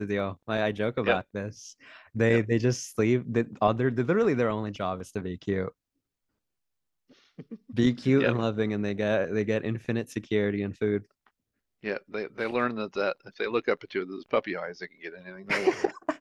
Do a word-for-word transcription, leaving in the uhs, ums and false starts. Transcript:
studio. I, I joke about yeah. this. They yeah. they just sleep. They, all their literally their only job is to be cute. Be cute yeah. and loving, and they get they get infinite security and food. Yeah, they they learn that, that if they look up at you with those puppy eyes, they can get anything they want.